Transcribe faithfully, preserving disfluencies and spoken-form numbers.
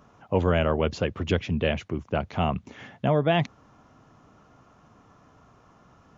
over at our website, projection dash booth dot com. Now we're back.